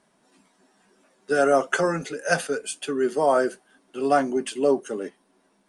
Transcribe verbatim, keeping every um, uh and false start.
There are currently efforts to revive the language locally.